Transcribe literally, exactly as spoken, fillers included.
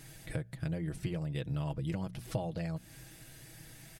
Cook. I know you're feeling it and all, but you don't have to fall down.